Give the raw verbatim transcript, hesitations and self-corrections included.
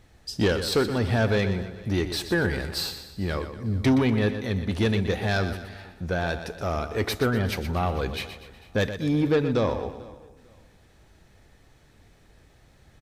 Yeah, certainly having the experience, you know, doing it and beginning to have that uh, experiential knowledge that even though